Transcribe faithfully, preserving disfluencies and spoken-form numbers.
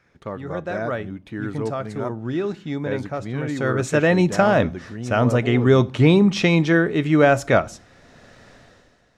Talk you heard that, that right. You can talk to a real human in customer service at any time. Sounds like a real game changer if you ask us.